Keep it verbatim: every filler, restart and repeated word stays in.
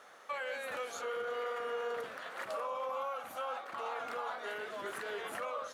Jesteśmy